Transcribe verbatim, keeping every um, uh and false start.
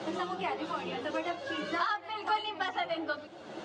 California तो but अब pizza बिल्कुल नहीं पसंद इनको।